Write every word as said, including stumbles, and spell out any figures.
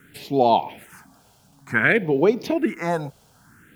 sloth. Okay, but wait till the end.